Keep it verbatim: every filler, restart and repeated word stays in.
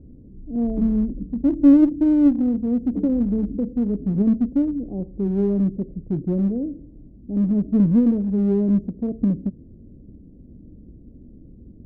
Um, this meeting has also served the special representative of the U N Secretary General and has been head of the U N Support Mission.